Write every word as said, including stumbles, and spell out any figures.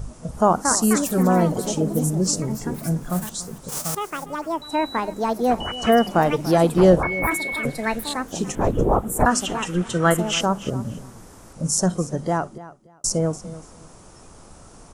A thought seized her mind that she had been listening to unconsciously. Terrified at the idea of terrified at the idea of asked her to reach a lighted shop. She tried to ask her to reach a lighted shop window and settled the doubt assailed her.